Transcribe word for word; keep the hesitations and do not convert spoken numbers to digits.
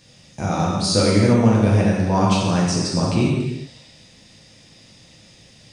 Um, so you're going to want to go ahead and launch Line six Monkey.